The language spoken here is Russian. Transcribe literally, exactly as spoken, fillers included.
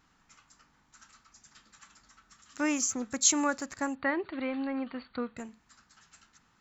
выясни почему этот контент временно недоступен